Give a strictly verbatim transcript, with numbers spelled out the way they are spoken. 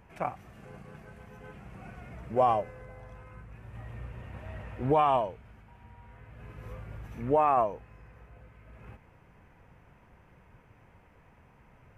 Ta. Wow. Wow. Wow.